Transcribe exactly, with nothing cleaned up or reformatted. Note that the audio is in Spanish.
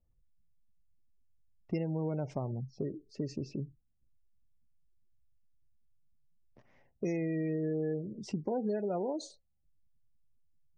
Tiene muy buena fama, sí, sí, sí, sí. Eh, si puedes leer la voz,